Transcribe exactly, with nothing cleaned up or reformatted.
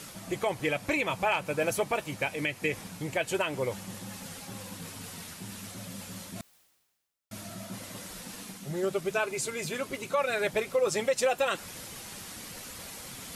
che compie la prima parata della sua partita e mette in calcio d'angolo. Un minuto più tardi sugli sviluppi di corner è pericolosa invece l'Atalanta.